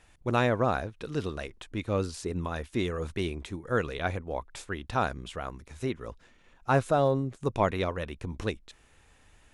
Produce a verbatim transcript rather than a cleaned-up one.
When I arrived, a little late, because in my fear of being too early I had walked three times round the cathedral, I found the party already complete.